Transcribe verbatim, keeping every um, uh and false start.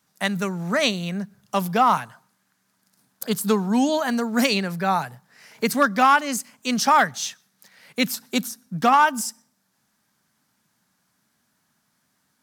and the reign of God. It's the rule and the reign of God. It's where God is in charge. It's, it's God's